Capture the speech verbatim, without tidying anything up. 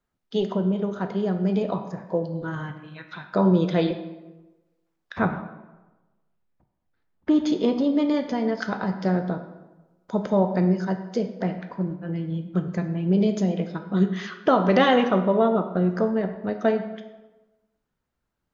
กี่คนไม่รู้ค่ะที่ยังไม่ได้ออกจากกรมมาอะไรเงี้ยค่ะก็มีทยอยค่ะ บี ที เอส นี่ไม่แน่ใจนะคะอาจจะแบบพอๆกันไหมคะเจ็ดแปดคนอะไรอย่างนี้เหมือนกันไหมไม่แน่ใจเลยค่ะตอบไม่ได้เลยค่ะเพราะว่าแบบเออก็แบบไม่ค่อย